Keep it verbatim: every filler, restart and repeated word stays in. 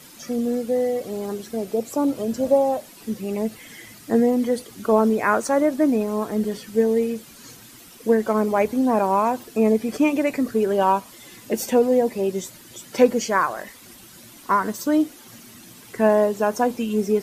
to remove it, and I'm just going to dip some into the container, and then just go on the outside of the nail and just really work on wiping that off. And if you can't get it completely off, it's totally okay, just take a shower, honestly, because that's like the easiest